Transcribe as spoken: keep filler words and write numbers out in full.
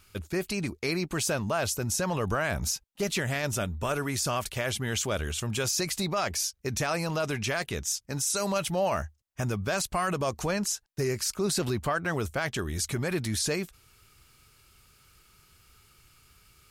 at fifty to eighty percent less than similar brands. Get your hands on buttery soft cashmere sweaters from just sixty bucks, Italian leather jackets, and so much more. And the best part about Quince, they exclusively partner with factories committed to safe,